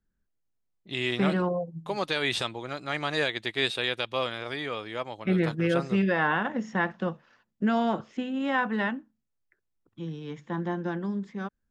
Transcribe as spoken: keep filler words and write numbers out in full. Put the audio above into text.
Y no, Pero ¿cómo te avisan? Porque no, no hay manera de que te quedes ahí atrapado en el río, digamos, cuando lo en el estás río sí, cruzando. ¿verdad? Exacto. No, sí hablan y están dando anuncios.